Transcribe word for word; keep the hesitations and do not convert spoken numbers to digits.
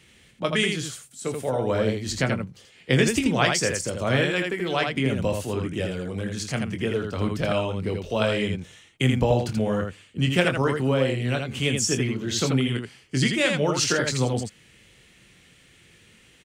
by being just so far away, just kind of. And this team likes that stuff. I mean, I think they like being in Buffalo together when they're just kind of together at the hotel and go play and in Baltimore. And you kind of break away and you're not in Kansas City where there's so many. Because you can have more distractions almost